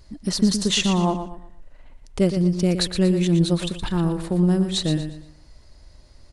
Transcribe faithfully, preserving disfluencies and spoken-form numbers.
As Mister Sharp deadened the explosions of the powerful motor.